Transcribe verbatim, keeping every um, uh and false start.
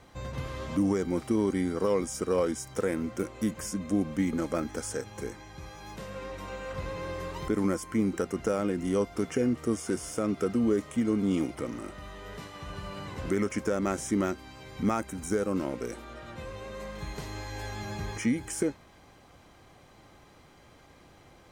Due motori Rolls-Royce Trent X V B novantasette. Per una spinta totale di ottocentosessantadue chilonewton. Velocità massima Mach zero virgola nove. C X